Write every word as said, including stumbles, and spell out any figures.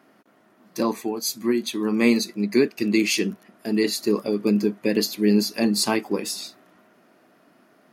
Delfort's Bridge remains in good condition and is still open to pedestrians and cyclists.